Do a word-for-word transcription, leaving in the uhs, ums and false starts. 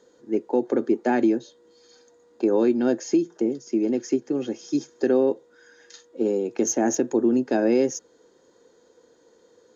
de copropietarios, que hoy no existe, si bien existe un registro eh, que se hace por única vez